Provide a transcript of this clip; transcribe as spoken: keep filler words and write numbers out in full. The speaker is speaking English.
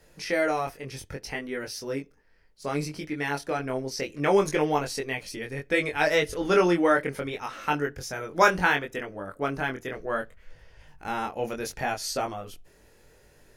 Share it off and just pretend you're asleep. As long as you keep your mask on, no one will say, no one's going to want to sit next to you. The thing, it's literally working for me one hundred percent of the One time it didn't work. One time it didn't work uh, over this past summer.